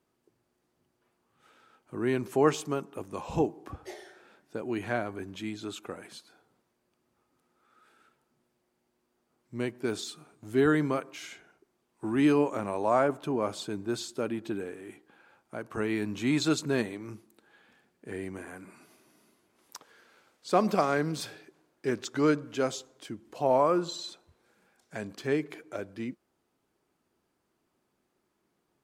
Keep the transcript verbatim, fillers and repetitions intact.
A reinforcement of the hope that we have in Jesus Christ. Make this very much real and alive to us in this study today. I pray in Jesus' name, amen. Sometimes it's good just to pause and take a deep